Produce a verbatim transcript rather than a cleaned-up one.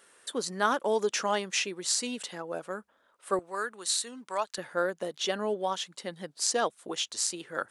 This was not all the triumph she received, however, for word was soon brought to her that General Washington himself wished to see her.